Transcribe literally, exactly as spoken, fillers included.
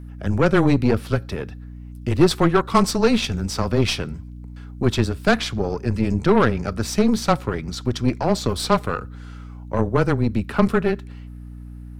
And whether we be afflicted, it is for your consolation and salvation, which is effectual in the enduring of the same sufferings which we also suffer, or whether we be comforted,